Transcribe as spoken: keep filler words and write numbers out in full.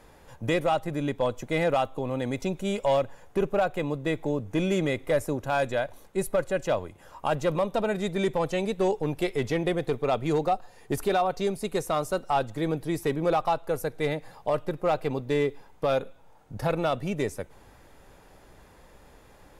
देर रात ही दिल्ली पहुंच चुके हैं। रात को उन्होंने मीटिंग की और त्रिपुरा के मुद्दे को दिल्ली में कैसे उठाया जाए इस पर चर्चा हुई। आज जब ममता बनर्जी दिल्ली पहुंचेंगी तो उनके एजेंडे में त्रिपुरा भी होगा। इसके अलावा टीएमसी के सांसद आज गृह मंत्री से भी मुलाकात कर सकते हैं और त्रिपुरा के मुद्दे पर धरना भी दे सकते हैं।